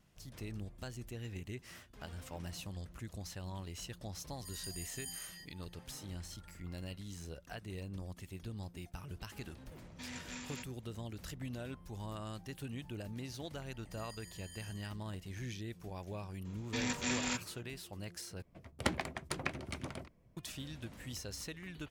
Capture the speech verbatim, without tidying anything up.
quittés n'ont pas été révélés. Pas d'informations non plus concernant les circonstances de ce décès. Une autopsie ainsi qu'une analyse A D N ont été demandées par le parquet de Pau. Retour devant le tribunal pour un détenu de la maison d'arrêt de Tarbes qui a dernièrement été jugé pour avoir une nouvelle fois harcelé son ex. Coup de fil depuis sa cellule de